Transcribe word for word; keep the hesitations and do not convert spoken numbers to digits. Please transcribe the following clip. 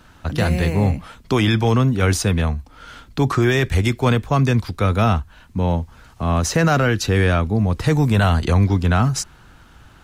밖에 네. 안 되고 또 일본은 열세 명 또 그 외에 백 위권에 포함된 국가가 뭐 어, 세 나라를 제외하고 뭐 태국이나 영국이나